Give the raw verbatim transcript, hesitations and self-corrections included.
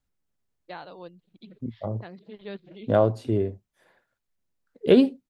家的问题，好，想去就去。了解。诶，